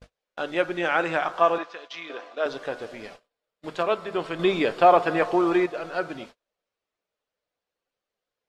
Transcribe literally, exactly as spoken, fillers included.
أن يبني عليها عقارا لتأجيره لا زكاة فيها. متردد في النية، تارة يقول يريد أن أبني